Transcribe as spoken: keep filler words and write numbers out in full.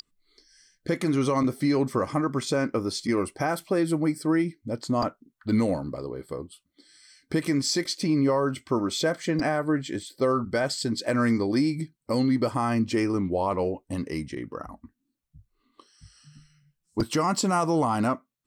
Pickens was on the field for one hundred percent of the Steelers' pass plays in week three. That's not the norm, by the way, folks. Pickens' sixteen yards per reception average is third best since entering the league, only behind Jalen Waddle and A J Brown. With Johnson out of the lineup,